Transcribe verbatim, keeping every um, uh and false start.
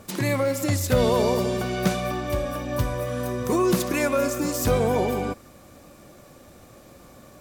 Превознесен, пусть превознесен.